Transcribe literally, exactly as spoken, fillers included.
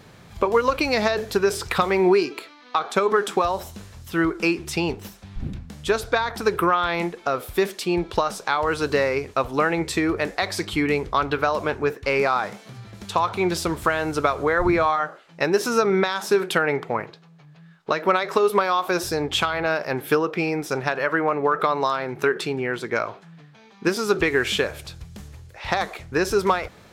But we're looking ahead to this coming week, October twelfth through eighteenth. Just back to the grind of fifteen plus hours a day of learning to and executing on development with A I, talking to some friends about where we are, and this is a massive turning point. Like when I closed my office in China and Philippines and had everyone work online thirteen years ago. This is a bigger shift. Heck, this is my